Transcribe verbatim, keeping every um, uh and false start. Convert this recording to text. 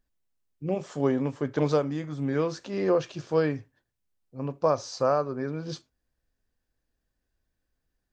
Não fui, não fui. Tem uns amigos meus que eu acho que foi ano passado mesmo. Eles